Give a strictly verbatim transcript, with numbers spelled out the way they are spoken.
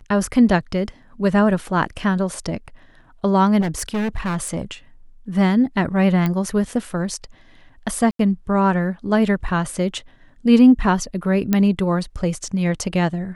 I was conducted, without a flat candlestick, along an obscure passage. Then, at right angles with the first, a second broader, lighter passage, leading past a great many doors placed near together.